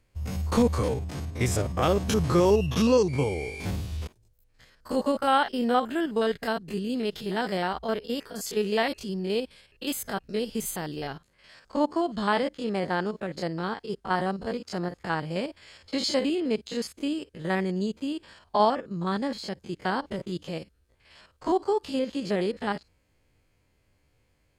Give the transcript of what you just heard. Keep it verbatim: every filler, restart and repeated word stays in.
Coco is about to go global. Cocoa का inaugural world cup Delhi में खेला गया और एक ऑस्ट्रेलियाई टीम ने इस कप में हिस्सा लिया। कोको भारत के मैदानों पर जन्मा एक पारंपरिक चमत्कार है जो शरीर में चुस्ती, रणनीति और मानव शक्ति का प्रतीक है। कोको खेल की जड़ें